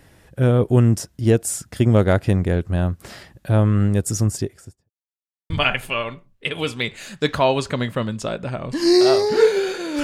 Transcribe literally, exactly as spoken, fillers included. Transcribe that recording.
äh, und jetzt kriegen wir gar kein Geld mehr. Ähm, jetzt ist uns die Existenz. My phone. It was me. The call was coming from inside the house. Oh.